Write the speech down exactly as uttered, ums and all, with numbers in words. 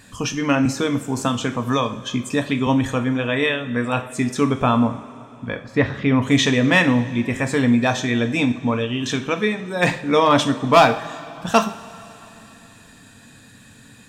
חושבים על הניסוי המפורסם של פבלוב, שהצליח לגרום לכלבים לרייר בעזרת צלצול בפעמון. ובשיח החינוכי של ימינו, להתייחס ללמידה של ילדים כמו לריר של כלבים, זה לא ממש מקובל. וכך